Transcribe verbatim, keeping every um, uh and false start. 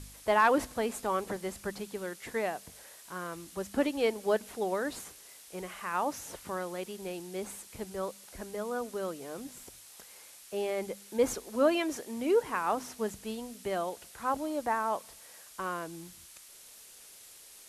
that I was placed on for this particular trip um, was putting in wood floors in a house for a lady named Miss Camil- Camilla Williams. And Miss Williams' new house was being built probably about um,